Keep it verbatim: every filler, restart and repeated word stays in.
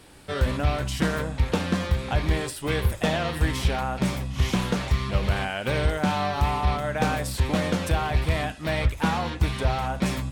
An archer, I'd miss with every shot. No matter how hard I squint, I can't make out the dot.